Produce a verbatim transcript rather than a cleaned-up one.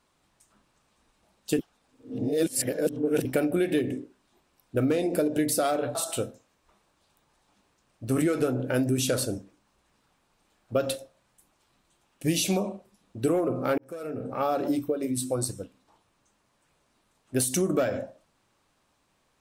Concluded. The main culprits are Duryodhan and Dushasan. But Bhishma, Drona and Karna are equally responsible. They stood by